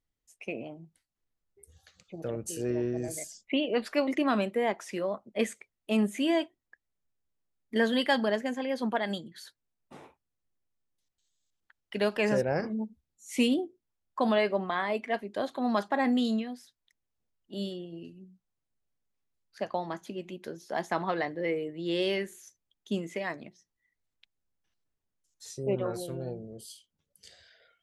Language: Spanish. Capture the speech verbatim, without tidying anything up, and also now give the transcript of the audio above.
Es que yo otra película para ver. Entonces, Sí, es que últimamente de acción, es que en sí de- las únicas buenas que han salido son para niños. Creo que esas, ¿será? como- sí, como le digo, Minecraft y todo, es como más para niños y, o sea, como más chiquititos. Estamos hablando de diez quince años. Sí, Pero más o menos.